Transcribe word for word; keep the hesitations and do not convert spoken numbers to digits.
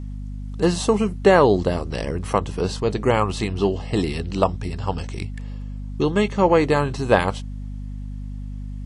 There's a sort of dell down there in front of us where the ground seems all hilly and lumpy and hummocky. We'll make our way down into that